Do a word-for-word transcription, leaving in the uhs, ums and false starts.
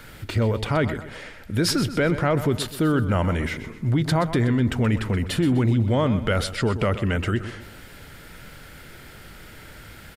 Kill a Tiger. This is Ben Proudfoot's third nomination. We talked to him in twenty twenty-two when he won Best Short Documentary